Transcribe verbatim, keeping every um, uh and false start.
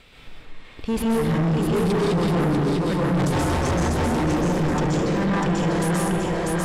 ที่สถานที่ชุมชน